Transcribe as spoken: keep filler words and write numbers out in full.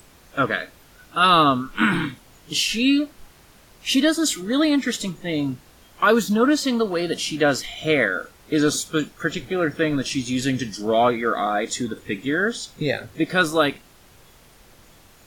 Okay. Um, she, she does this really interesting thing. I was noticing the way that she does hair is a sp- particular thing that she's using to draw your eye to the figures. Yeah. Because, like,